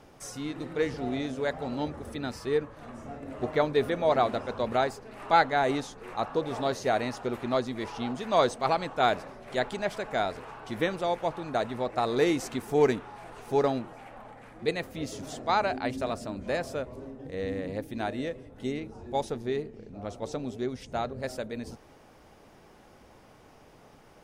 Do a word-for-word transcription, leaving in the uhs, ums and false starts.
Sido prejuízo econômico-financeiro, porque é um dever moral da Petrobras pagar isso a todos nós cearenses pelo que nós investimos. E nós, parlamentares, que aqui nesta casa tivemos a oportunidade de votar leis que forem, foram benefícios para a instalação dessa é, refinaria, que possa ver, nós possamos ver o Estado recebendo esses